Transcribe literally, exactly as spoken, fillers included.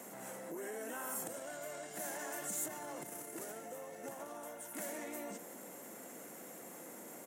When I heard that sound, when the walls came